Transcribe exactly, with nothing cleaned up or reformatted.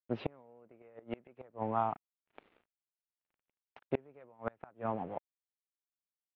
以前ဟိုတကယ်ရေးပြခဲ့ပုံကရေးပြခဲ့ပုံပဲစပြောမှာပေါ့